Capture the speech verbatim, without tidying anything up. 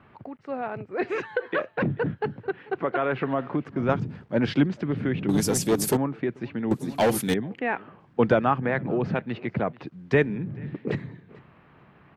gut zu hören sind. Ja. Ich war gerade schon mal kurz gesagt, meine schlimmste Befürchtung ist, dass wir jetzt fünfundvierzig Minuten aufnehmen ja. und danach merken, oh, es hat nicht geklappt. Denn